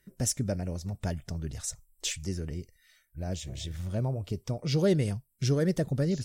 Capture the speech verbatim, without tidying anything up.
parce que bah malheureusement pas le temps de lire ça. Je suis désolé. Là, je, j'ai vraiment manqué de temps. J'aurais aimé, hein. J'aurais aimé t'accompagner parce